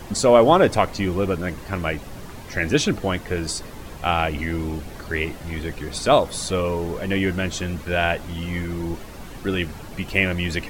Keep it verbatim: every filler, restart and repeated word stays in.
And so I want to talk to you a little bit, like kind of my transition point, because uh, you create music yourself. So I know you had mentioned that you really became a music